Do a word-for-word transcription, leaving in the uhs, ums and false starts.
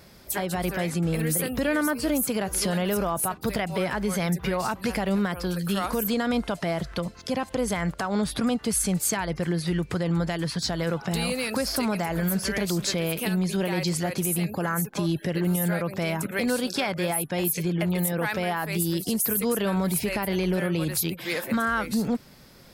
ai vari Paesi membri. Per una maggiore integrazione l'Europa potrebbe ad esempio applicare un metodo di coordinamento aperto che rappresenta uno strumento essenziale per lo sviluppo del modello sociale europeo. Questo modello non si traduce in misure legislative vincolanti per l'Unione Europea e non richiede ai Paesi dell'Unione Europea di introdurre o modificare le loro leggi, ma